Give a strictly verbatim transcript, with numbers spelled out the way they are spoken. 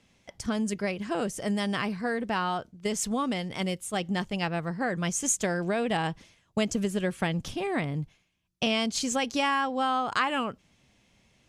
tons of great hosts. And then I heard about this woman, and it's like nothing I've ever heard. My sister, Rhoda, went to visit her friend Karen, and she's like, yeah, well, I don't,